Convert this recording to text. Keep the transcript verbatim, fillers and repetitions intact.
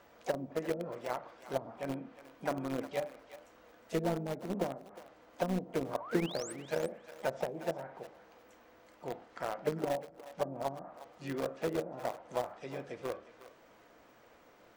trong thế giới Hồi giáo làm cho năm mươi người chết. Thì lần này cũng vậy, trong một trường hợp tương tự như thế đã xảy ra cuộc cuộc đánh đố văn hóa giữa thế giới Ả Rập và thế giới Tây phương.